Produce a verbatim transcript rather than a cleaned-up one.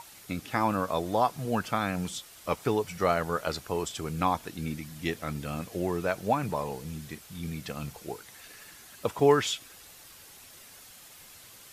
encounter a lot more times a Phillips driver as opposed to a knot that you need to get undone, or that wine bottle you need to, you need to uncork. Of course,